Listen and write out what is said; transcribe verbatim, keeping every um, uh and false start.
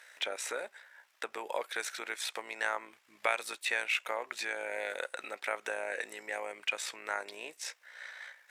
czasy. To był okres, który wspominam bardzo ciężko, gdzie naprawdę nie miałem czasu na nic.